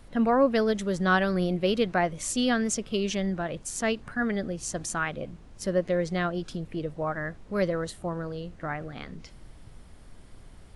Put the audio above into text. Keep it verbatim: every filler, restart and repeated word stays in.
Tamboro village was not only invaded by the sea on this occasion, but its site permanently subsided, so that there is now eighteen feet of water where there was formerly dry land.